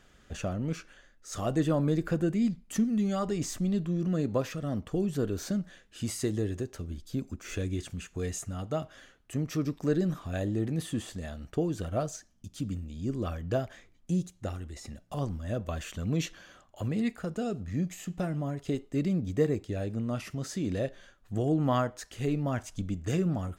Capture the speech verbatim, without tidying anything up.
başarmış. Sadece Amerika'da değil, tüm dünyada ismini duyurmayı başaran Toys R Us'ın hisseleri de tabii ki uçuşa geçmiş bu esnada. Tüm çocukların hayallerini süsleyen Toys R Us iki binli yıllarda ilk darbesini almaya başlamış. Amerika'da büyük süpermarketlerin giderek yaygınlaşması ile Walmart, Kmart gibi dev markalar